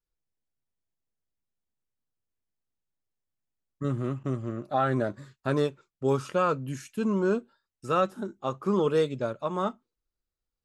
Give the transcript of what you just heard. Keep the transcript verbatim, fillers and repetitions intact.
Hı hı hı hı. Aynen. Hani boşluğa düştün mü zaten aklın oraya gider ama